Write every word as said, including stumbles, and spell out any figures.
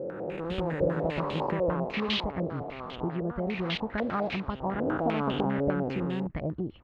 Pengakuan pensiun T N I. Uji materi dilakukan oleh empat orang, salah satunya pensiunan T N I.